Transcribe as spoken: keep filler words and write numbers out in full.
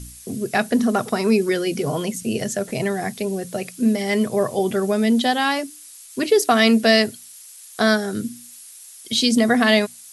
up until that point, we really do only see Ahsoka interacting with like men or older women Jedi, which is fine, but um, she's never had